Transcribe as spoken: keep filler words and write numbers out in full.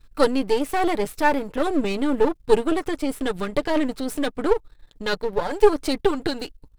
కొన్ని దేశాల రెస్టారెంట్లో మెనూలో పురుగులతో చేసిన వంటకాలను చూసినప్పుడు నాకు వాంతి వచ్చేట్టు ఉంటుంది.